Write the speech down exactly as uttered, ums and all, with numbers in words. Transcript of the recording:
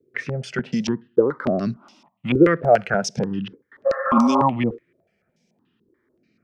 axiom strategic dot com. Visit our podcast page, and there we'll